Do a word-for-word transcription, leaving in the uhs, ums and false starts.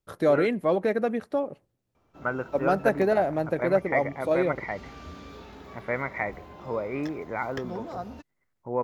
اختيارين، فهو كده كده بيختار. ما طب ما الاختيار انت ده كده بيبقى، ما انت كده هفهمك هتبقى حاجة هفهمك مسير. حاجة هفهمك حاجة هو ايه العقل المهم اللغوي؟ عندي. هو